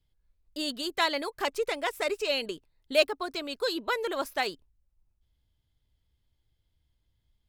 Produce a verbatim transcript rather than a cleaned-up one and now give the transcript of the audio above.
ఈ గీతాలను ఖచ్చితంగా సరిచేయండి, లేకపోతే మీకు ఇబ్బందులు వస్తాయి!